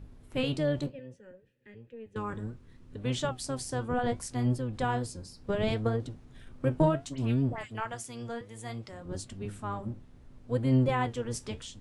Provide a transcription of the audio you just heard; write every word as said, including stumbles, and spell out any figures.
Fatal to himself and to his order, the bishops of several extensive dioceses were able to report to him that not a single dissenter was to be found within their jurisdiction.